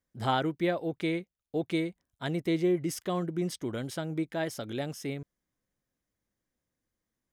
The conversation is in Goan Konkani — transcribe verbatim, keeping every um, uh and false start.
धा रुपया ओके, ओके, आनी तेजेय डिस्कावन्ट बीन स्टुडंट्सांक बी काय सगल्यांक सेम?